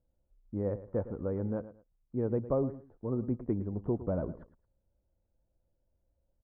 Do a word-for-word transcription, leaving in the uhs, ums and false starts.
Yeah, definitely. And that, you know, they both, one of the big things, and we'll talk about that with